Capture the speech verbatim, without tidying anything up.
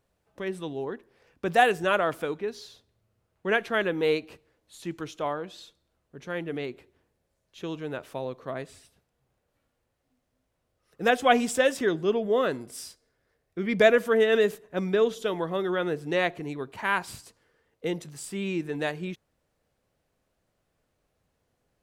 Praise the Lord. But that is not our focus. We're not trying to make superstars. We're trying to make children that follow Christ. And that's why he says here, little ones. It would be better for him if a millstone were hung around his neck and he were cast into the sea than that he